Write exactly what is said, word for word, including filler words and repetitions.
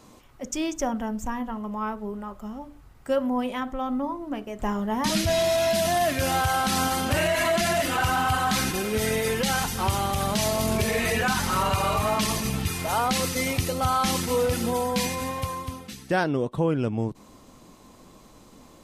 chỉ chọn làm sai rằng là mọi vụ nó có cứ môi áp lo nuông mấy cái tàu đó cha nụ khôi là một